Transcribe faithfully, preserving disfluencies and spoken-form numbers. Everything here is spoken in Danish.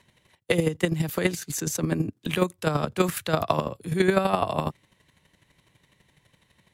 øh, den her forelskelse, som man lugter og dufter og hører og